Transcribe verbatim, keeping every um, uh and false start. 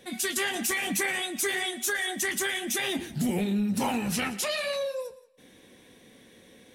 Boom, boom,